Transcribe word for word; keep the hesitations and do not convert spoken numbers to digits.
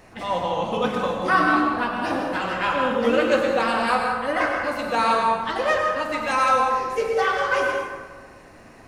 โอ้โหถ้ามีดาวได้หกดาวเลยครับโอ้โหแล้วเกิดสิบดาวครับอะไรนะถ้าสิบดาวอะไรนะถ้าสิบดาวสิบดาว